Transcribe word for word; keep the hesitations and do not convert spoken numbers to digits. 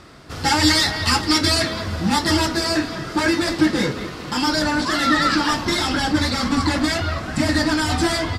তাহলে আপনাদের মতামতের পরিপ্রেক্ষিতে আমাদের অনুষ্ঠান এখানে সমাপ্তি। আমরা এখানে গান করবো, যে যেখানে আছে